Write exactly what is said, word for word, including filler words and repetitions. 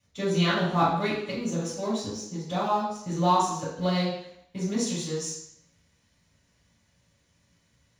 Josiana thought great things of his horses, his dogs, his losses at play, his mistresses.